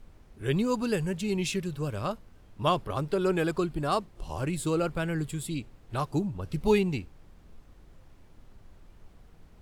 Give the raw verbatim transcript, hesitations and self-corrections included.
Renewable energy initiative ద్వారా మా ప్రాంతంలో నెలకొల్పిన భారీ సోలార్ ప్యానెళ్లు చూసి నాకు మతిపోయింది.